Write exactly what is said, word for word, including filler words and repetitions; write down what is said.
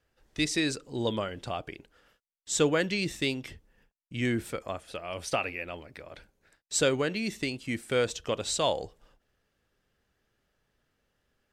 This is Lamone typing. So when do you think you... F- oh, sorry, I'll start again. Oh, my God. So when do you think you first got a soul?